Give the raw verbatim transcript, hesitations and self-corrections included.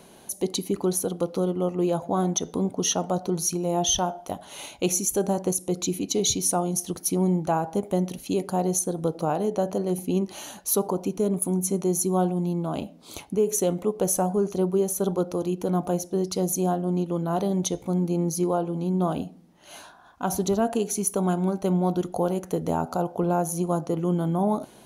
specificul sărbătorilor lui Iahua începând cu șabatul zilei a șaptea. Există date specifice și sau instrucțiuni date pentru fiecare sărbătoare, datele fiind socotite în funcție de ziua lunii noi. De exemplu, Pesahul trebuie sărbătorit în a paisprezecea zi a lunii lunare începând din ziua lunii noi. A sugera că există mai multe moduri corecte de a calcula ziua de lună nouă